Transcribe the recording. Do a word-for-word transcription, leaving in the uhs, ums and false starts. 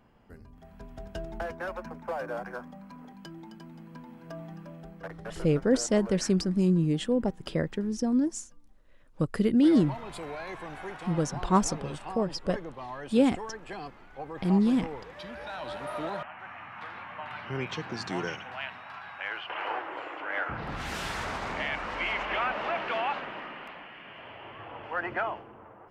Magnificent sight out here. Faber said there seemed something unusual about the character of his illness. What could it mean? It wasn't possible, of course, but yet, and yet. Honey, check this dude out. There's no prayer. And we've got liftoff. Where'd he go?